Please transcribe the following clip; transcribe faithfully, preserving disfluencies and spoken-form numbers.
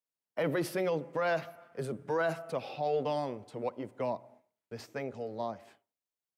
Every single breath is a breath to hold on to what you've got, this thing called life.